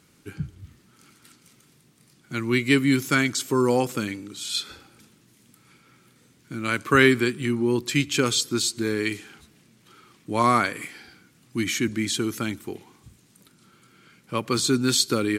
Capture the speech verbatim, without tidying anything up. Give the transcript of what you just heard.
And we give you thanks for all things. And I pray that you will teach us this day why we should be so thankful. Help us in this study.